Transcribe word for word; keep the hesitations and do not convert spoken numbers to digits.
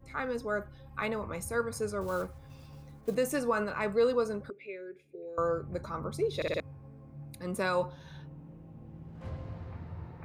time is worth. I know what my services are worth. But this is one that I really wasn't prepared for the conversation. And so